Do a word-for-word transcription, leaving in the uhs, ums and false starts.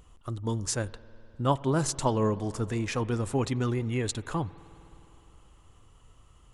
And Mung said, "Not less tolerable to thee shall be the forty million years to come."